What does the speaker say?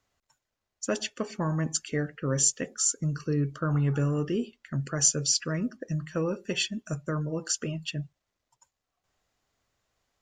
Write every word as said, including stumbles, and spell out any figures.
Such performance characteristics include permeability, compressive strength, and coefficient of thermal expansion.